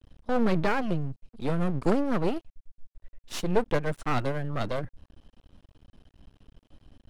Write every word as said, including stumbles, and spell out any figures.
"Oh, my darling, you're not going away?" She looked at her father and mother.